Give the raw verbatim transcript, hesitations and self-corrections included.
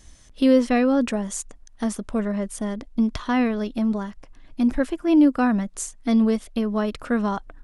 He was very well dressed, as the porter had said, entirely in black, in perfectly new garments, and with a white cravat